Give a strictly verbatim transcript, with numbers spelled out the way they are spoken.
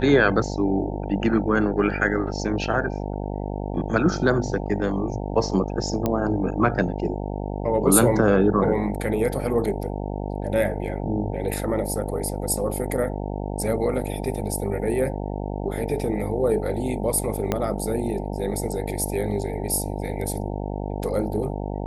سريع بس وبيجيب اجوان وكل حاجة، بس مش عارف، ملوش لمسة كده، ملوش بصمة، تحس ان هو يعني مكنة كده. هو ولا بص، هو انت ايه هو رأيك؟ امكانياته حلوه جدا كلاعب يعني. مم. يعني الخامه نفسها كويسه، بس هو الفكره زي ما بقول لك حته الاستمراريه، وحته ان هو يبقى ليه بصمه في الملعب، زي زي مثلا زي كريستيانو، زي ميسي، زي الناس التقال دول.